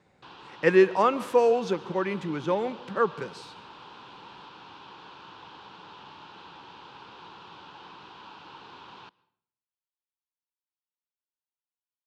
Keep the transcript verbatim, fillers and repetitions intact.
And it unfolds according to his own purpose.